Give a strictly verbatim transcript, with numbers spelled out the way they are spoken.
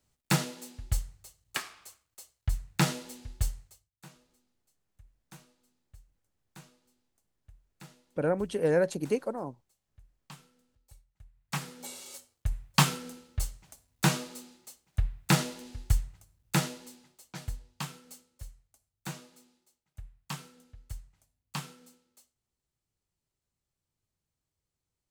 Pero era, mucho, era chiquitico, ¿no?